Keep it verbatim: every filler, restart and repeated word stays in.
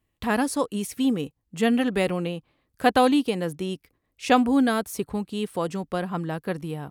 اٹھارہ سو عیسوی میں جنرل بیروں نے کھتولی کے نزدیک شمبھوناتھ سکھوں کی فوجوں پر حملہ کر دیا ۔